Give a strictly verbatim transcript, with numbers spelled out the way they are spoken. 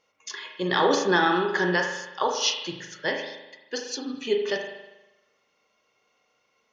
In Ausnahmen kann das Aufstiegsrecht bis zum Viertplatzierte